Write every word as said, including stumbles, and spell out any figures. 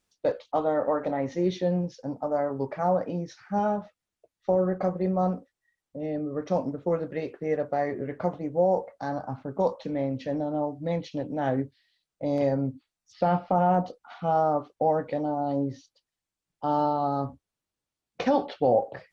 but other organisations and other localities have for Recovery Month. Um, we were talking before the break there about the Recovery Walk, and I forgot to mention, and I'll mention it now, um, SAFAD have organised a kilt walk